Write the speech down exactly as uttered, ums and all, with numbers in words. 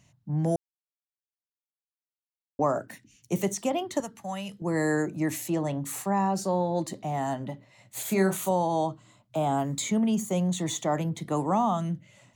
more work. If it's getting to the point where you're feeling frazzled and fearful and too many things are starting to go wrong,